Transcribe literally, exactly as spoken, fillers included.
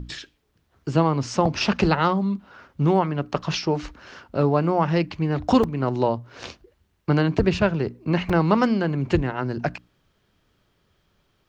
زمن الصوم بشكل عام نوع من التقشف ونوع هيك من القرب من الله. بدنا ننتبه شغلة، نحن ما بدنا نمتنع عن الأكل